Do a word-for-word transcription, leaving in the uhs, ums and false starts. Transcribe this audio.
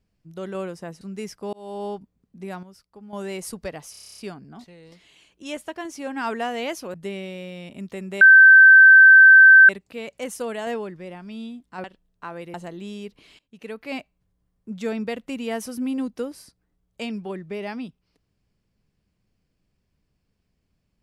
dolor, o sea, es un disco, digamos, como de superación, ¿no? Sí. Y esta canción habla de eso, de entender que es hora de volver a mí, a ver, a, ver, a salir, y creo que yo invertiría esos minutos en volver a mí.